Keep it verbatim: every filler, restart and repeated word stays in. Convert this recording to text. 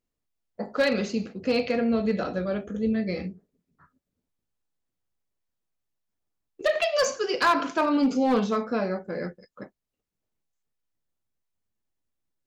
Ok, mas tipo, quem é que era menor de idade? Agora perdi-me again. Então porquê que não se podia? Ah, porque estava muito longe. Ok, ok, ok, ok.